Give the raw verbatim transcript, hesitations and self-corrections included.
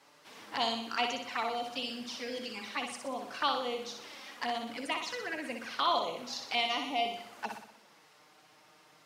Um, I did powerlifting, cheerleading in high school and college. Um, it was actually when I was in college, and I had a